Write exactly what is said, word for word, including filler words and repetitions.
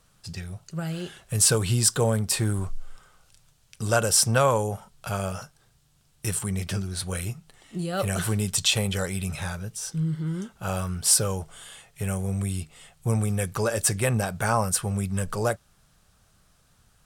to do. Right. And so he's going to let us know uh, if we need to lose weight. Yep. You know, if we need to change our eating habits. Mm-hmm. Um, so, you know, when we when we neglect, it's again that balance. When we neglect